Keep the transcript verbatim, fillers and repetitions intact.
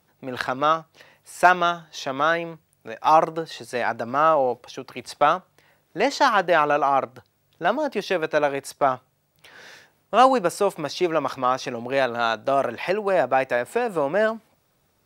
מלחמה, סמה, שמיים, וארד, שזה אדמה או פשוט רצפה. לש עדה על הארד? למה את יושבת על הרצפה? ראוי בסוף משיב למחמאה של עומרי על הדאר אל-חלווה, הבית היפה, ואומר,